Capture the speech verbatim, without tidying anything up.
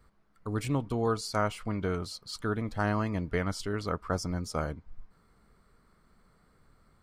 Original doors, sash windows, skirting tiling and banisters are present inside.